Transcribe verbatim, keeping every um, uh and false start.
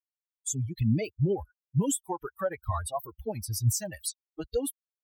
so you can make more. Most corporate credit cards offer points as incentives, but those